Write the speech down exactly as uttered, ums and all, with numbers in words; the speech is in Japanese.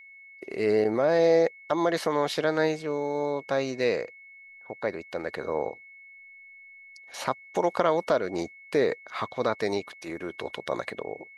えー前、あんまりその知らない状態で北海道行ったんだけど、札幌から小樽に行って函館に行くっていうルートを取ったんだけど、